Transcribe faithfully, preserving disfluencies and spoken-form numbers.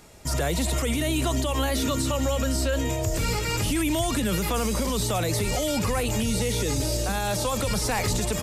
Today, just to preview, you know, you got Don Les, you got Tom Robinson, Huey Morgan of the Fun of a Criminal Star next week, all great musicians. Uh, so I've got my sax just to